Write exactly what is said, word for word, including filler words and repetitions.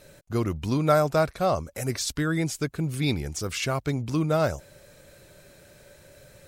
Go to Blue Nile dot com and experience the convenience of shopping Blue Nile.